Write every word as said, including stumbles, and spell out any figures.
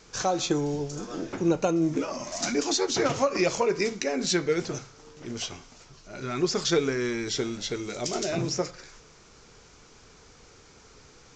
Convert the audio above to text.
חל שהוא נתן... לא, אני חושב שיכול להיות, אם כן, שבאמת... אם אפשר. הנוסח של אמן היה נוסח...